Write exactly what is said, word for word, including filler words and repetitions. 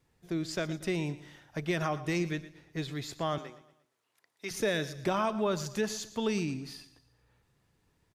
through seventeen, again, how David is responding. He says, God was displeased